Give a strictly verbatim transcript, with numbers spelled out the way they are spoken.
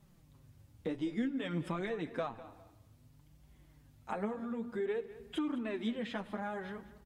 E digunnen faghe de ca. Alors lo curet torne a dire sa frase